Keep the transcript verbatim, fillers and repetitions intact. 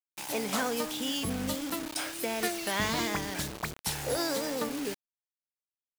and how you keep me satisfied. Ooh.